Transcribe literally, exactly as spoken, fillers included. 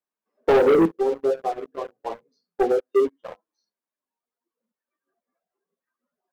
Powell won the fight on points over eight rounds.